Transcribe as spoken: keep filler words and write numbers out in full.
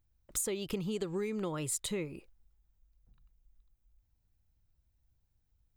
so you can hear the room noise too.